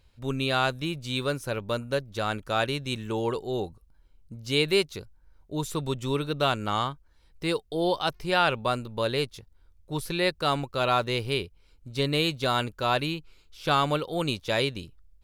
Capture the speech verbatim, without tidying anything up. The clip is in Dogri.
बुनियादी जीवन सरबंधत जानकारी दी लोड़ होग, जेह्‌दे च उस बजुर्ग दा नांऽ ते ओह् हथ्यारबंद बलें च कुसलै कम्म करा दे हे जनेही जानकारी शामल होनी चाहिदी।